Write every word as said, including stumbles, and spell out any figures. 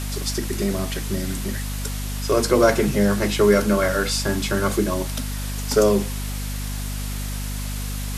So we'll stick the game object name in here. So let's go back in here, make sure we have no errors, and sure enough we don't. So